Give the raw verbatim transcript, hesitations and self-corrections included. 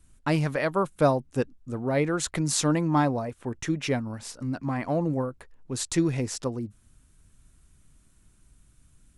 I have ever felt that the writers concerning my life were too generous and that my own work was too hastily